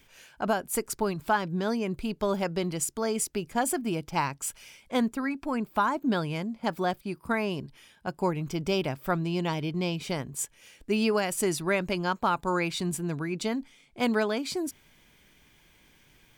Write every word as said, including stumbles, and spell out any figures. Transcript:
About six point five million people have been displaced because of the attacks, and three point five million have left Ukraine, according to data from the United Nations. The U S is ramping up operations in the region, and relations